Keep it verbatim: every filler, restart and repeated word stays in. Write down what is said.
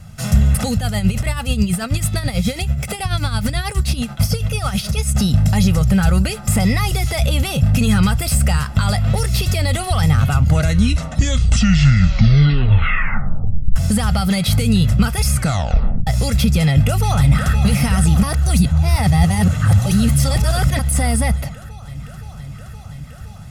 V poutavém vyprávění zaměstnané ženy, která má v náručí tři kila štěstí a život na ruby, se najdete i vy. Kniha mateřská, ale určitě nedovolená vám poradí, jak přežít. Zábavné čtení mateřská, ale určitě nedovolená. Vychází na to, že w w w tečka cz.